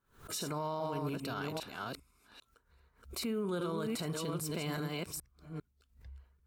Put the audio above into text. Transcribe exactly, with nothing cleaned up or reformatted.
at all when you died. Too little attention span.